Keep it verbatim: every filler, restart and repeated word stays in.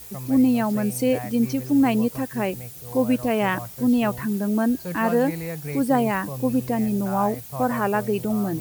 पुणेयाव मोनसे दिन्थिफुंनायनि थाखाय कविताया पुणेयाव थांदोंमोन आरो पूजाया कवितानि न'आव हरहालागै दंमोन।